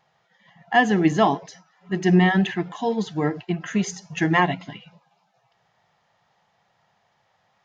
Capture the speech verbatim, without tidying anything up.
As a result, the demand for Cole's work increased dramatically.